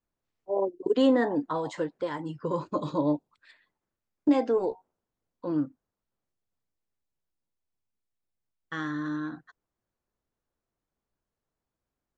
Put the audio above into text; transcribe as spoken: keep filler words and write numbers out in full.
어 요리는 어 절대 아니고 근데도 음. 아.